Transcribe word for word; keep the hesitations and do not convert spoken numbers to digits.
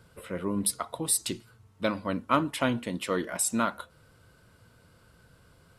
the room's acoustic than when I'm trying to enjoy a snack.